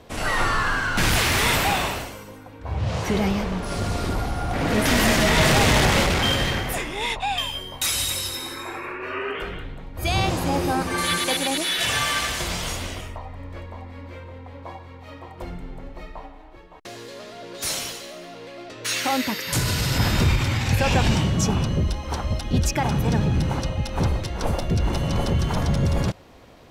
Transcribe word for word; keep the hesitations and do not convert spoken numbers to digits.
暗闇整理整頓してくれる？コンタクト外からいちへいちからゼロへ